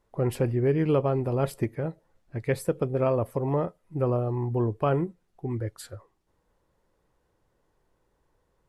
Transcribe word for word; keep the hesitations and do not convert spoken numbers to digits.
Quan s'alliberi la banda elàstica, aquesta prendrà la forma de l'envolupant convexa.